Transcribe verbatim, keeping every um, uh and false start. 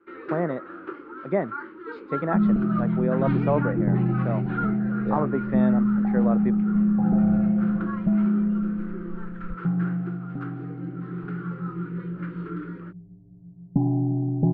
planet, again, taking action, like we all love to celebrate here. So, yeah. I'm a big fan. I'm, I'm sure a lot of people.